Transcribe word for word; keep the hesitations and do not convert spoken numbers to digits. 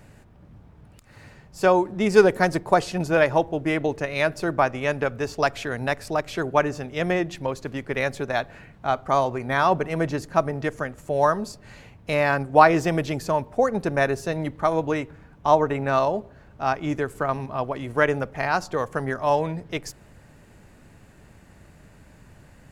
So these are the kinds of questions that I hope we'll be able to answer by the end of this lecture and next lecture. What is an image? Most of you could answer that uh, probably now, but images come in different forms. And why is imaging so important to medicine? You probably already know, uh, either from uh, what you've read in the past or from your own experience.